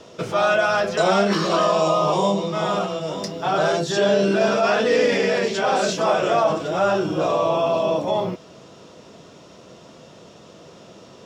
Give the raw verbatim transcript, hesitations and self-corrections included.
فرج اللهم اجل ولیک الفرج اللهم